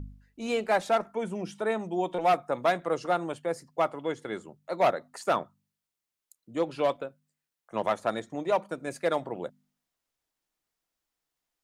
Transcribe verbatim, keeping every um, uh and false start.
e encaixar depois um extremo do outro lado também para jogar numa espécie de quatro dois três um. Agora, questão. Diogo Jota, que não vai estar neste Mundial, portanto nem sequer é um problema.